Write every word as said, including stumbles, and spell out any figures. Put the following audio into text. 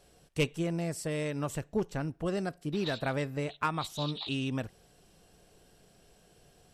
que quienes eh, nos escuchan pueden adquirir a través de Amazon y Mercado